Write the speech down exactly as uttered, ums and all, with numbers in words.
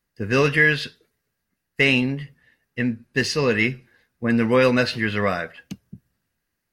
The villagers feigned imbecility when the royal messengers arrived.